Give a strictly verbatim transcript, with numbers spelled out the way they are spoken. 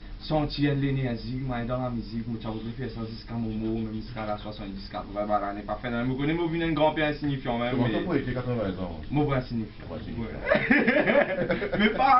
sentir l'énergie, moi dans la musique, moi j'ai fait ça jusqu'à mon mot, même jusqu'à la soixante-dix, quatre-vingts, voilà, n'est pas fait. Je connais, moi viens un grand-père insignifiant même. Comment ça pour être quatre-vingts ans? Moi pas insignifiant. Mais pas